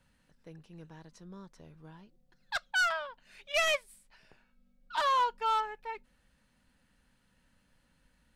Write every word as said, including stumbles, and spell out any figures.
Thinking about a tomato, right? Yes! Oh God, thank